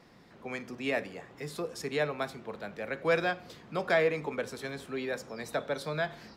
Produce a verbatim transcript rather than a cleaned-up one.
como en tu día a día. Eso sería lo más importante. Recuerda no caer en conversaciones fluidas con esta persona